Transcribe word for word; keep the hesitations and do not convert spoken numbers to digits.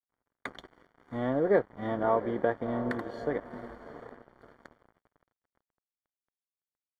And there we go. And I'll be back in just a second.